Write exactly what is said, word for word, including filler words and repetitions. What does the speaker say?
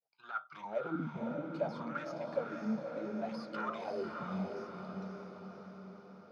La primera que asume este cargo en la historia del país.